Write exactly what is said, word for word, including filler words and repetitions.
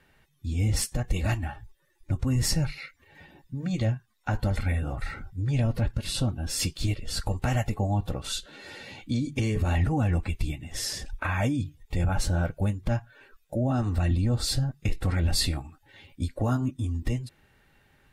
Y esta te gana. No puede ser. Mira a tu alrededor, mira a otras personas si quieres, compárate con otros y evalúa lo que tienes. Ahí te vas a dar cuenta cuán valiosa es tu relación y cuán intenso